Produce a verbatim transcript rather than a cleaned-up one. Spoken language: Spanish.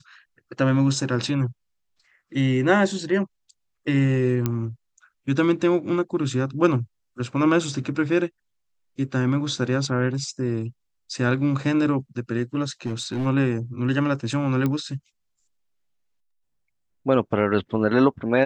También me gusta ir al cine. Y nada, eso sería. Eh, yo también tengo una curiosidad. Bueno, respóndame eso, ¿usted qué prefiere? Y también me gustaría saber este, si hay algún género de películas que a usted no le, no le llame la atención o no le guste. Bueno, para responderle lo primero.